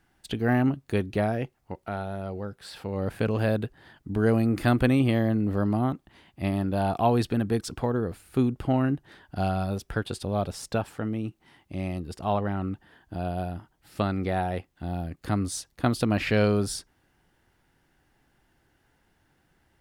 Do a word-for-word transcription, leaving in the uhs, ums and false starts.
Instagram, good guy, uh, works for Fiddlehead Brewing Company here in Vermont, and uh, always been a big supporter of food porn. Uh, has purchased a lot of stuff from me, and just all around uh, fun guy. Uh, comes comes to my shows.